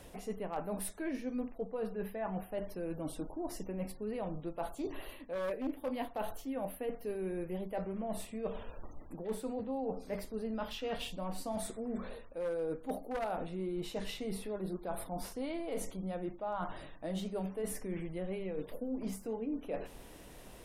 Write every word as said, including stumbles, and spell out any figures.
et cetera. Donc ce que je me propose de faire en fait dans ce cours, c'est un exposé en deux parties. Euh, une première partie en fait euh, véritablement sur grosso modo l'exposé de ma recherche, dans le sens où euh, pourquoi j'ai cherché sur les auteurs français, est-ce qu'il n'y avait pas un gigantesque, je dirais, trou historique